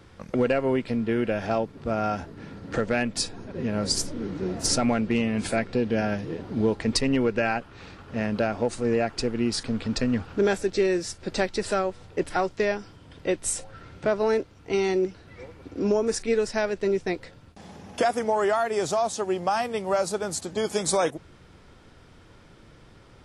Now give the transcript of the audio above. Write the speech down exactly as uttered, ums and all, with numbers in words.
Whatever we can do to help uh, prevent, you know, someone being infected, uh, we'll continue with that, and uh, hopefully the activities can continue. The message is protect yourself. It's out there. It's prevalent, and more mosquitoes have it than you think. Kathy Moriarty is also reminding residents to do things like